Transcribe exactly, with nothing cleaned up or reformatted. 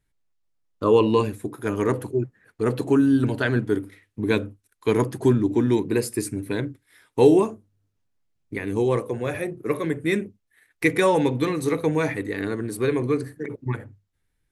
اه والله فكك، انا جربت كل جربت كل مطاعم البرجر بجد. جربت كله كله بلا استثناء، فاهم؟ هو يعني هو رقم واحد، رقم اتنين كده كده هو ماكدونالدز رقم واحد. يعني انا بالنسبه لي ماكدونالدز كده كده رقم واحد.